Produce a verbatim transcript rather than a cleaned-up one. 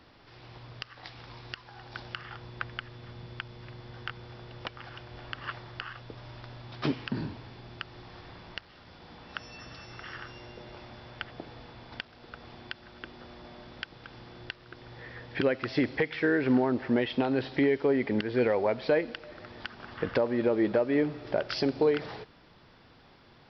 If you'd like to see pictures and more information on this vehicle, you can visit our website at w w w dot simply